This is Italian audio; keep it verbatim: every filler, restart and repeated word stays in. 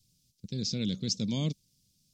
Fratelli e sorelle, questa morte